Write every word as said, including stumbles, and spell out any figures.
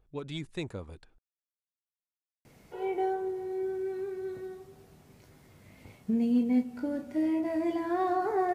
What do you think of it?